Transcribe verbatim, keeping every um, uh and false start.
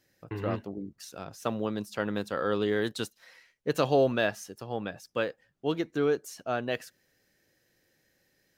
throughout mm-hmm. the weeks. Uh, some women's tournaments are earlier. It just, it's a whole mess. It's a whole mess, but we'll get through it uh, next